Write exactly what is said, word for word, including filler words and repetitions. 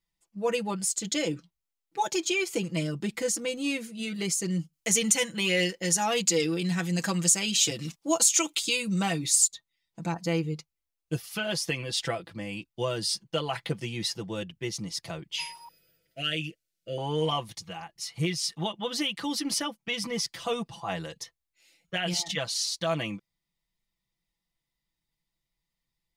what he wants to do. What did you think, Neil? Because, I mean, you you listen as intently as, as I do in having the conversation. What struck you most about David? The first thing that struck me was the lack of the use of the word business coach. I loved that. His, what, what was it? He calls himself business co-pilot. That's yeah. just stunning.